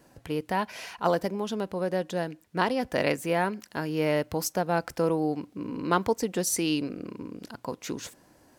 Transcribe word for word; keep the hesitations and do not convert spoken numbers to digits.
plieta, ale tak môžeme povedať, že Mária Terezia je postava, ktorú mám pocit, že si ako či už v